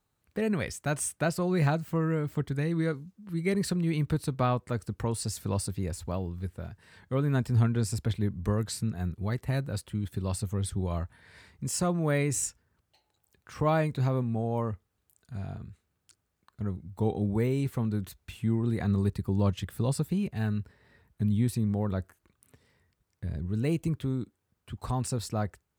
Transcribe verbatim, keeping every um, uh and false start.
But anyways, that's that's all we had for uh, for today. We are we're getting some new inputs about like the process philosophy as well, with uh, early nineteen hundreds, especially Bergson and Whitehead as two philosophers who are, in some ways, trying to have a more um, kind of go away from the purely analytical logic philosophy and and using more like uh, relating to to concepts like